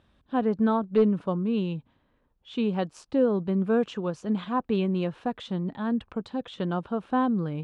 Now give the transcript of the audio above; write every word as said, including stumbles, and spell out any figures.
Had it not been for me, she had still been virtuous and happy in the affection and protection of her family.